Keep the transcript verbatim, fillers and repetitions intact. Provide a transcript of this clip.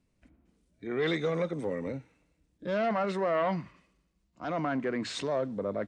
You're really going looking for him, huh? Yeah, might as well. I don't mind getting slugged, but I'd like